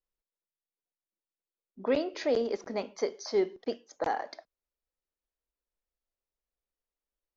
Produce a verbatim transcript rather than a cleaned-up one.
Greentree is connected to Pittsburgh.